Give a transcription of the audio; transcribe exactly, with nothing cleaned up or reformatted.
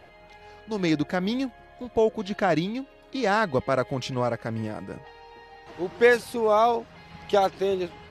No meio do caminho, um pouco de carinho e água para continuar a caminhada. O pessoal que atende